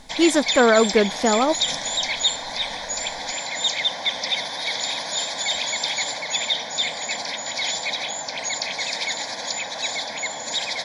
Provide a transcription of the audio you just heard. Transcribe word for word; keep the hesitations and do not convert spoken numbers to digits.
He's a thorough good fellow.